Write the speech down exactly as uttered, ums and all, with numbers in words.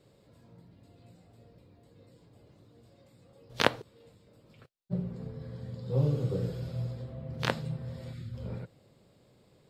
बरोबर